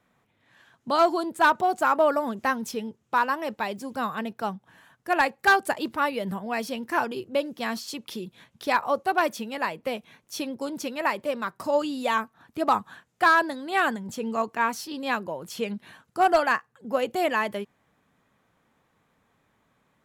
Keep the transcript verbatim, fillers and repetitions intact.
无分查甫查某拢会当穿，别人的牌子敢有安尼讲？再来九十一趴远红外线靠你免惊湿气，徛乌搭摆穿在内底，穿裙穿在内底嘛可以啊，对无？加两领两千五，加四领五千，搁落来月底来的。